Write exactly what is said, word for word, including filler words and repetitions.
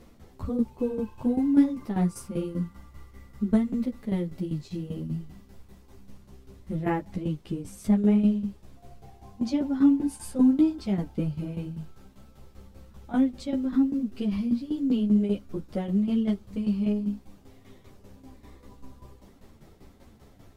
आँखों को कोमलता से बंद कर दीजिए। रात्रि के समय जब हम सोने जाते हैं और जब हम गहरी नींद में उतरने लगते हैं,